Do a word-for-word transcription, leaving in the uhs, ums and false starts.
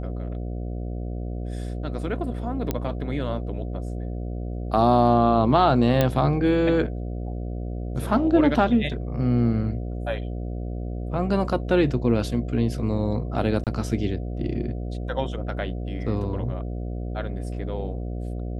だからなんかそれこそファングとか買ってもいいよなと思ったんですね。あーまあねファングファングの足りる、うん、はい、ファングのかったるいところはシンプルにそのあれが高すぎるっていう知ったコストが高いっていうところがあるんですけど、